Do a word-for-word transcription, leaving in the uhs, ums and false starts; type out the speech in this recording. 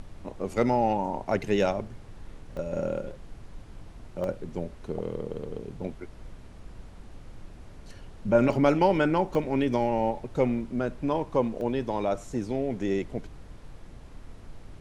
vraiment agréable. Euh, ouais, donc, euh, donc, ben normalement maintenant comme on est dans comme maintenant comme on est dans la saison des compétitions